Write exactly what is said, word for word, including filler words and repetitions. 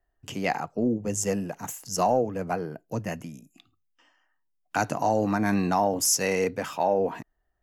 که یعقوب ذل افضال و العددی. قد آمن الناس بخواه